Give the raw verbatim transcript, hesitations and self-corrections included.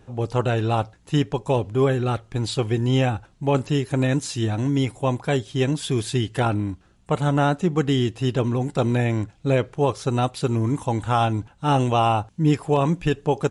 บ่เท่าใดรัฐที่ประกอบด้วยรัฐเพนซิลเวเนียบ่อนที่คะแนนเสียงมีความใกล้เคียงสูสีกันประธานาธิบดีที่ดำรงตำแหน่งและพวกสนับสนุนของทานอ้างว่ามีความผิดปก